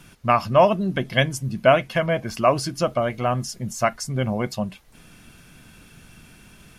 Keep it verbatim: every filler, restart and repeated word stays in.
Nach Norden begrenzen die Bergkämme des Lausitzer Berglands in Sachsen den Horizont.